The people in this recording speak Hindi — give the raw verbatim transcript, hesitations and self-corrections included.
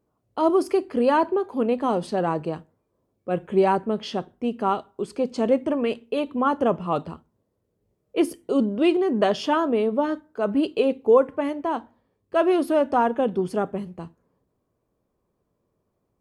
अब उसके क्रियात्मक होने का अवसर आ गया, पर क्रियात्मक शक्ति का उसके चरित्र में एकमात्र भाव था। इस उद्विग्न दशा में वह कभी एक कोट पहनता, कभी उसे उतार कर दूसरा पहनता।